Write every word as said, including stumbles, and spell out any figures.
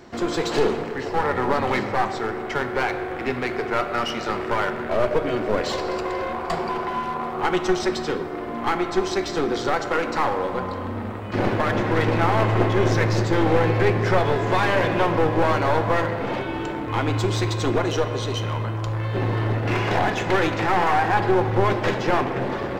two six two. Reported a runaway prop, sir. Turned back. He didn't make the drop. Now she's on fire. All right, put me on voice. Army two six two. Army two six two. This is Roxbury Tower, over. Roxbury Tower from two six two. We're in big trouble. Fire at number one, over. Army two six two. What is your position, over? Roxbury Tower. I had to abort the jump.